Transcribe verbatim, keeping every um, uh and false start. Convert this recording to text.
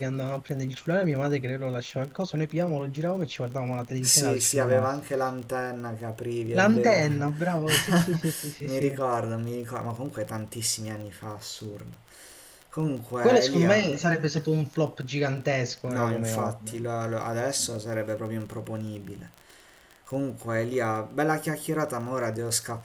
andavano a prendere il cellulare, mia madre che lo lasciava il coso, noi pigliavamo, lo giravamo e ci guardavamo la televisione. Sì, sì, aveva anche l'antenna che aprivi. L'antenna, bravo, sì, sì, sì, sì, sì, mi sì. ricordo, mi ricordo, ma comunque tantissimi anni fa, assurdo. Comunque quello secondo me sarebbe stato un flop gigantesco. No, infatti lo, lo, adesso sarebbe proprio improponibile. Comunque Elia, bella chiacchierata, ma ora devo scappare.